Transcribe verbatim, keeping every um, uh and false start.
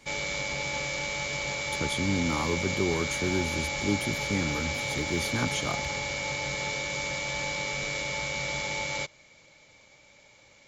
Touching the knob of a door triggers this Bluetooth camera to take a snapshot.